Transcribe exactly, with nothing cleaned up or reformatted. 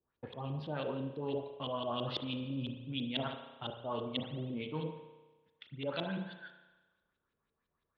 Kalau misalnya untuk uh, si minyak atau minyak bumi itu dia kan